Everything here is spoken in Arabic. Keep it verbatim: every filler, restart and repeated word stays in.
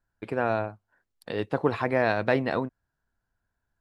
كده آه، تاكل حاجه باينه قوي